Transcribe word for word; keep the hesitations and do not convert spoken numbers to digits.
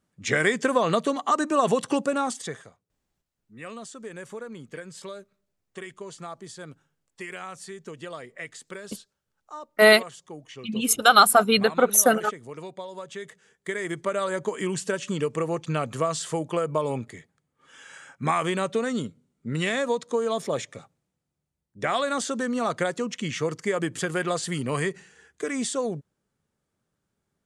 Jerry trval na tom, aby byla odklopená střecha. Měl na sobě neforemný trencle, triko s nápisem Tyráci to dělají express a pivařskou kšiltovku. Máma měla od opalovaček, který vypadal jako ilustrační doprovod na dva sfouklé balónky. Má vina to není. Mě odkojila flaška. Dále na sobě měla kratoučký šortky, aby předvedla svý nohy, který jsou